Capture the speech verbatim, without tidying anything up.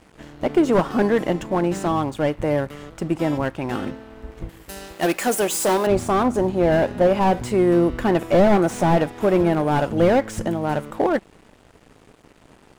That gives you one hundred twenty songs right there to begin working on. Now, because there's so many songs in here, they had to kind of err on the side of putting in a lot of lyrics and a lot of chords.